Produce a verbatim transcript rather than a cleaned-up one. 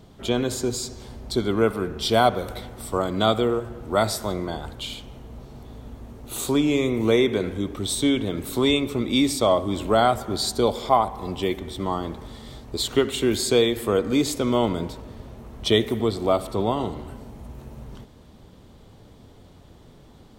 Genesis to the river Jabbok for another wrestling match. Fleeing Laban, who pursued him, fleeing from Esau, whose wrath was still hot in Jacob's mind. The scriptures say for at least a moment, Jacob was left alone.